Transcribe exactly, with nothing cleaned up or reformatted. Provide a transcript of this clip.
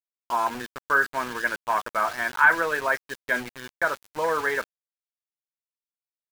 Um, is the first one we're going to talk about, and I really like this gun because it's got a slower rate of